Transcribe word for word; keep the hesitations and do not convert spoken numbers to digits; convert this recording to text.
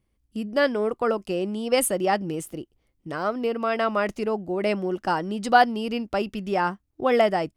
ಇದ್ನ ನೋಡ್ಕೊಳೋಕೆ ನೀವೇ ಸರ್ಯಾದ್ ಮೇಸ್ತ್ರಿ. ನಾವ್ ನಿರ್ಮಾಣ ಮಾಡ್ತಿರೋ ಗೋಡೆ ಮೂಲ್ಕ ನಿಜ್ವಾದ್ ನೀರಿನ್ ಪೈಪ್ ಇದ್ಯಾ? ಒಳ್ಳೇದಾಯ್ತು.